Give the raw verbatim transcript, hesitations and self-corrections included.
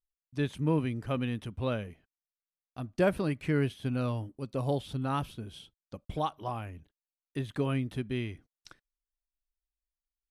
this movie coming into play. I'm definitely curious to know what the whole synopsis, the plot line, is going to be.